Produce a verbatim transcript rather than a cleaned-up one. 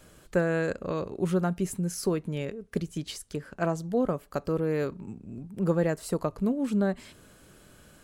уже написаны сотни критических разборов, которые говорят все как нужно.